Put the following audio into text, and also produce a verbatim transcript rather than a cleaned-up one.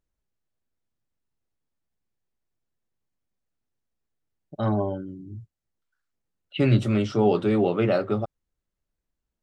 嗯，听你这么一说，我对于我未来的规划。